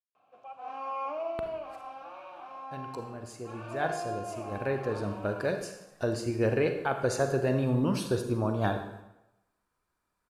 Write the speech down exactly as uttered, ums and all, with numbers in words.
En comercialitzar-se les cigarretes en paquets, el cigarrer ha passat a tenir un ús testimonial.